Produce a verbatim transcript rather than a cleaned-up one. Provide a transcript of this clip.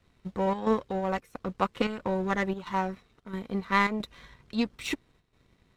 bowl or like a bucket or whatever you have uh, in hand, you should